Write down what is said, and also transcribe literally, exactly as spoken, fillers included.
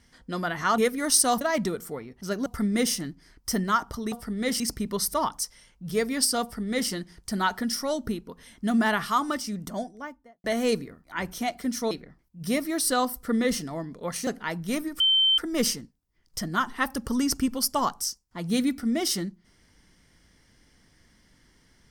No matter how, give yourself, did I do it for you? It's like, look, permission to not police permission these people's thoughts. Give yourself permission to not control people. No matter how much you don't like that behavior, I can't control behavior. Give yourself permission, or, or look, I give you permission to not have to police people's thoughts. I give you permission